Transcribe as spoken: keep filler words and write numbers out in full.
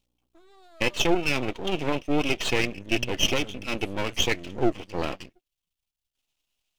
Het zou namelijk onverantwoordelijk zijn dit uitsluitend aan de marktsector over te laten.